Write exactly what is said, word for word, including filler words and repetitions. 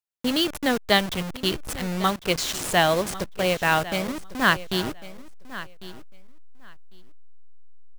He needs no dungeon keeps and monkish cells to play about in, not he.